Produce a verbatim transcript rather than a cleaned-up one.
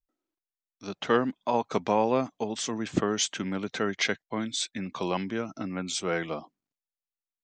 The term "alcabala" also refers to military checkpoints in Colombia and Venezuela.